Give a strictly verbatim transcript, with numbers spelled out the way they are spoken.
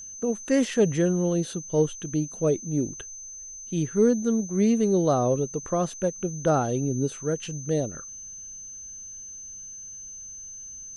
though fish are generally supposed to be quite mute. He heard them grieving aloud at the prospect of dying in this wretched manner.